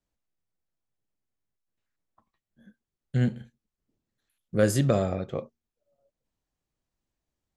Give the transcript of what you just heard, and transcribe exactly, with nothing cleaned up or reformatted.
Hmm. Vas-y, bah, toi.